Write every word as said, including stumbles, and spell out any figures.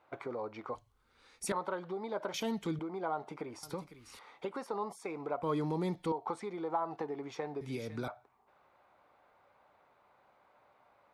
archeologico. Siamo tra il duemilatrecento e il duemila avanti Cristo e questo non sembra poi un momento così rilevante delle vicende di Ebla.